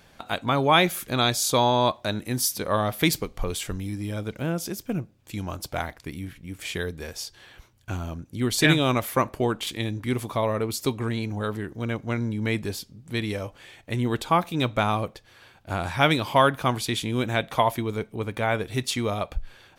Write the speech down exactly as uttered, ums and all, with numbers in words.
I, my wife and I saw an Insta or a Facebook post from you the other. Uh, it's, it's been a few months back that you've you've shared this. Um, you were sitting yeah. on a front porch in beautiful Colorado. It was still green wherever when it, when you made this video, and you were talking about uh, having a hard conversation. You went and had coffee with a with a guy that hit you up